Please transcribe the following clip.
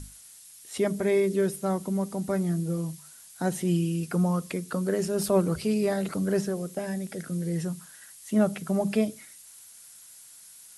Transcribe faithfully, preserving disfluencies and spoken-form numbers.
Siempre yo he estado como acompañando así como que el Congreso de Zoología, el Congreso de Botánica, el Congreso, sino que como que